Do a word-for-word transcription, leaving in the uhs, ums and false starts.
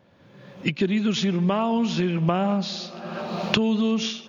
E queridos irmãos e irmãs, todos